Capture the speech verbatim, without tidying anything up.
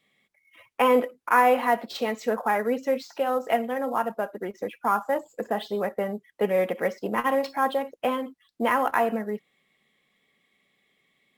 And I had the chance to acquire research skills and learn a lot about the research process, especially within the Neurodiversity Matters project. And now I am a researcher